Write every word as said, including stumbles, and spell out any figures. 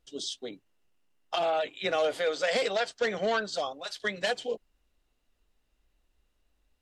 was sweet. Uh, you know, if it was like, hey, let's bring horns on, let's bring, that's what